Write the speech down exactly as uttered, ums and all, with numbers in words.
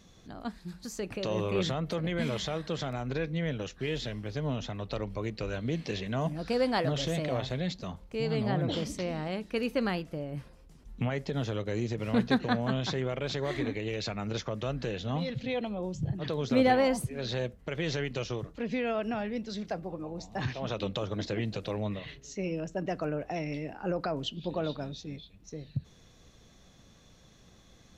No, no sé qué Todos decir. Los santos niven los saltos, San Andrés niven los pies. Empecemos a notar un poquito de ambiente, si no, bueno, que venga lo no que sé sea. Qué va a ser esto. Que bueno, venga bueno. lo que sea, ¿eh? ¿Qué dice Maite? Maite no sé lo que dice, pero Maite, como es ibarresa, igual quiere que llegue San Andrés cuanto antes, ¿no? Y el frío no me gusta. ¿No te gusta Mira, el frío? Ves. ¿Prefieres, prefieres el viento sur? Prefiero, no, el viento sur tampoco me gusta. Estamos atontados con este viento, todo el mundo. Sí, bastante a color, eh, alocaos, un poco sí, alocaos, sí, sí. sí.